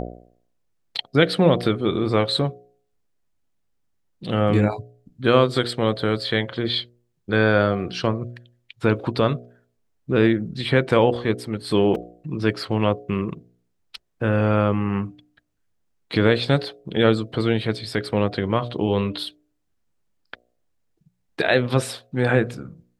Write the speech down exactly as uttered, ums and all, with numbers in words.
Sechs Monate, w- sagst du? Ähm, Ja. ja, sechs Monate hört sich eigentlich ähm, schon sehr gut an. Weil ich hätte auch jetzt mit so sechs Monaten ähm, gerechnet. Ja, also persönlich hätte ich sechs Monate gemacht und äh, was mir halt